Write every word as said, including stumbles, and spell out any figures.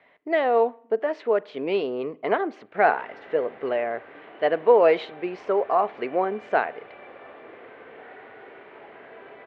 No, but that's what you mean, and I'm surprised, Philip Blair, that a boy should be so awfully one-sided.